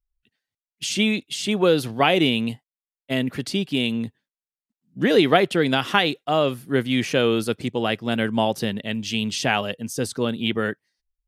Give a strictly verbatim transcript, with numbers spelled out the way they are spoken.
she she was writing and critiquing really right during the height of review shows of people like Leonard Maltin and Gene Shalit and Siskel and Ebert.